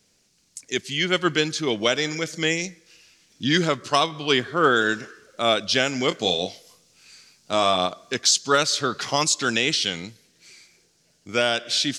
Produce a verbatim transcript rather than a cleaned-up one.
If you've ever been to a wedding with me, you have probably heard uh, Jen Whipple uh, express her consternation that she